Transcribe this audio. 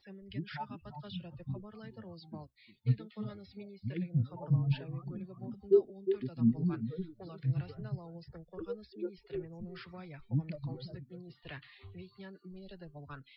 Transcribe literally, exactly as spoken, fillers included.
авиация мінген ұшақ апатқа ұшырады деп хабарлайды Росбалт. Елдің қорғаныс министрлігінің хабарлауынша, әуе көлігі бортында он төрт адам болған. Олардың арасында Лаостың қорғаныс министрі мен оның жұбайы, қоғамдық қауіпсіздік министрі Витнян Мереде болған.